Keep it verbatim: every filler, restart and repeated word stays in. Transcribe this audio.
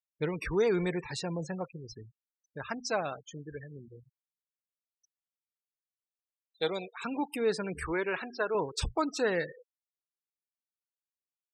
여러분, 교회의 의미를 다시 한번 생각해 보세요. 한자 준비를 했는데, 여러분, 한국 교회에서는 교회를 한자로 첫 번째